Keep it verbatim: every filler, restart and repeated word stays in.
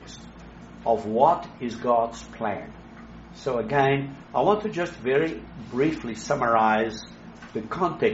of what is God's plan. So again, I want to just very briefly summarize the context